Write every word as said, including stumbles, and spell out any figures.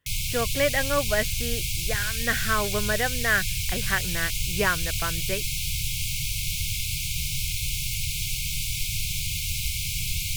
Chocolate ꯑꯉꯧꯕ ꯑꯁꯤ ꯌꯥꯝꯅ ꯍꯥꯎꯕ ꯃꯔꯝꯅ ꯑꯩꯍꯥꯛꯅ ꯌꯥꯝꯅ ꯄꯥꯝꯖꯩ꯫